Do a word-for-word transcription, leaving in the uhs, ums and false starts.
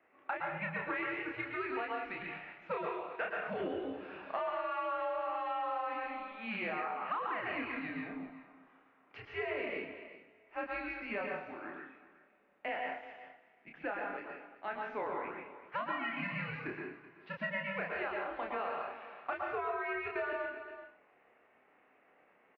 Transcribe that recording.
I didn't get the raise. He really likes me. So, that's cool. Uh, yeah. How many of you today have used the S word? S. Exactly. I'm sorry. How many of you used it? Just in any way. Yeah, oh my god. I'm sorry, it's about